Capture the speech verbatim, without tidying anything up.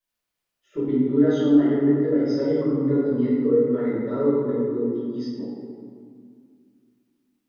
Sus pinturas son mayormente paisajes con un tratamiento emparentado con el puntillismo.